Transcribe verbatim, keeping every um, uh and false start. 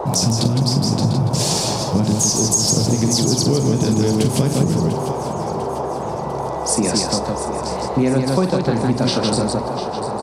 Sometimes, sometimes. But it's, it's, I think it's, it's worth it, and we have to fight for it. Sziasztok! Mielőtt folytatódik vitasorozat,